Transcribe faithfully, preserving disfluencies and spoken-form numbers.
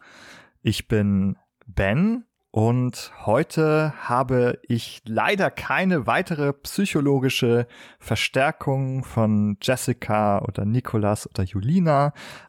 Ich bin Ben und heute habe ich leider keine weitere psychologische Verstärkung von Jessica oder Nicolas oder Julina